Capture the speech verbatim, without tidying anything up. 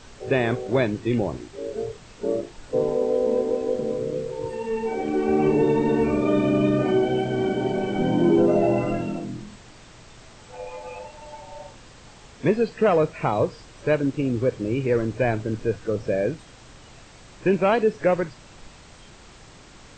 damp Wednesday morning. Missus Trellis House, seventeen Whitney, here in San Francisco, says, "Since I discovered